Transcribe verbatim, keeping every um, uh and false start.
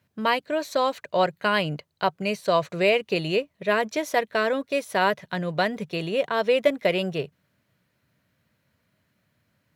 Microsoft और kind अपने software के लिए राज्य सरकारों के साथ अनुबंध के लिए आवेदन करेंगे।